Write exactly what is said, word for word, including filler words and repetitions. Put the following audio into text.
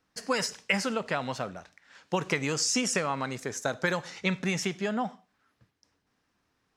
Después, eso es lo que vamos a hablar, porque Dios sí se va a manifestar, pero en principio no.